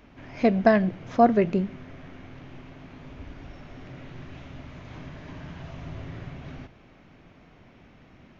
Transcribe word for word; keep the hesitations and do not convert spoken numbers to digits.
Headband for wedding.